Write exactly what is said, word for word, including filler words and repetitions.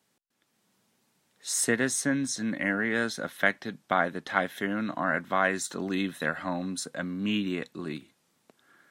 Citizens in areas affected by the typhoon are advised to leave their homes immediately.